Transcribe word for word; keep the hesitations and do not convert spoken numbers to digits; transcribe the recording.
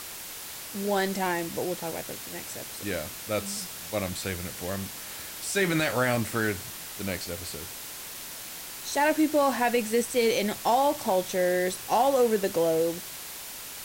one time, but we'll talk about that in the next episode. Yeah, that's mm-hmm. what I'm saving it for. I'm saving that round for the next episode. Shadow people have existed in all cultures, all over the globe.